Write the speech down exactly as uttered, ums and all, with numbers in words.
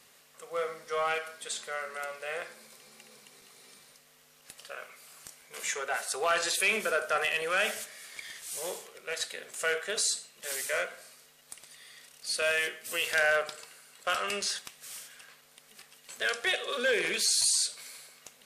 the worm drive just going around there. So, I'm not sure that's the wisest thing, but I've done it anyway. Well, let's get in focus. There we go. So we have buttons. They're a bit loose,